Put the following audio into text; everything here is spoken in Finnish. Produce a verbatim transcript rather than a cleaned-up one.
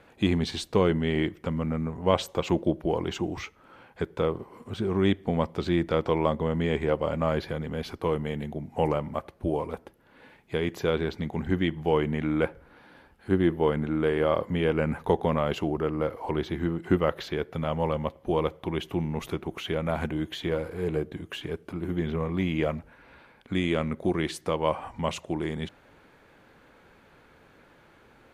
ihmisissä toimii tämmöinen vastasukupuolisuus, että riippumatta siitä, että ollaanko me miehiä vai naisia, niin meissä toimii niin kuin molemmat puolet. Ja itse asiassa niin kuin hyvinvoinnille, hyvinvoinnille ja mielen kokonaisuudelle olisi hy- hyväksi, että nämä molemmat puolet tulisi tunnustetuksi ja nähdyiksi ja eletyiksi. Että hyvin sellainen liian, liian kuristava maskuliini.